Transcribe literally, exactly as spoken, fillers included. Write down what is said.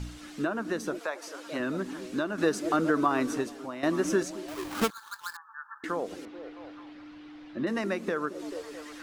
None of this affects him. None of this undermines his plan. This is perfectly under control. And then they make their